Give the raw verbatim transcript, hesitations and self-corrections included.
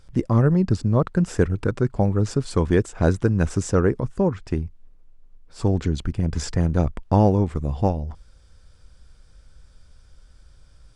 The army does not consider that the Congress of Soviets has the necessary authority. Soldiers began to stand up all over the hall.